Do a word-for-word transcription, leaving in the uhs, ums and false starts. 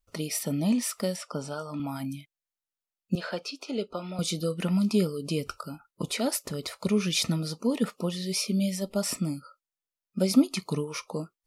Крейсонельская сказала Мане. «Не хотите ли помочь доброму делу, детка, участвовать в кружечном сборе в пользу семей запасных? Возьмите кружку,